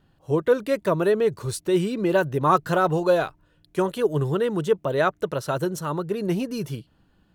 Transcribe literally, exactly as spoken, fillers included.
Hotel के कमरे में घुसते ही मेरा दिमाग खराब हो गया क्योंकि उन्होंने मुझे पर्याप्त प्रसाधन सामग्री नहीं दी थी।